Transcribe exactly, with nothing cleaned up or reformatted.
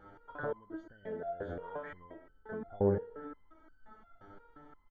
come with the stand, that is an optional component.